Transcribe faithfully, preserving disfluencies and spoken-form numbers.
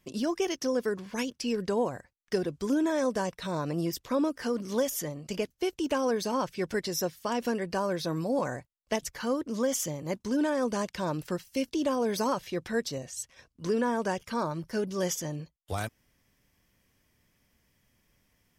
you'll get it delivered right to your door. Go to Blue Nile dot com and use promo code LISTEN to get fifty dollars off your purchase of five hundred dollars or more. That's code LISTEN at Blue Nile dot com for fifty dollars off your purchase. Blue Nile dot com, code LISTEN. Plan.